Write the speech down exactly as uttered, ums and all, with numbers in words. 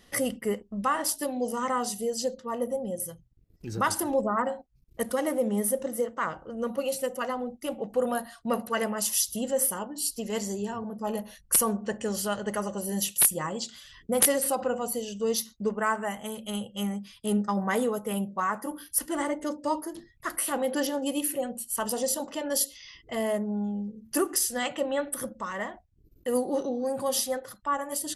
Henrique, basta mudar às vezes a toalha da mesa. Basta Exatamente. mudar a toalha da mesa para dizer, pá, não ponhas esta toalha há muito tempo, ou pôr uma, uma toalha mais festiva, sabes? Se tiveres aí alguma toalha que são daqueles, daquelas ocasiões especiais, nem que seja só para vocês os dois, dobrada em, em, em, em- ao meio ou até em quatro, só para dar aquele toque, pá, que realmente hoje é um dia diferente, sabes? Às vezes são pequenos truques, não é? Que a mente repara, o, o o inconsciente repara nestas